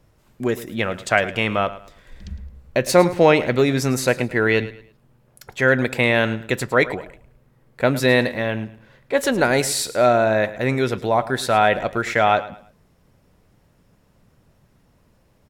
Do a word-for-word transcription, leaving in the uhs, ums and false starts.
with, you know, to tie the game up. At some point, I believe it was in the second period, Jared McCann gets a breakaway. Comes in and gets a nice, uh, I think it was a blocker side, upper shot.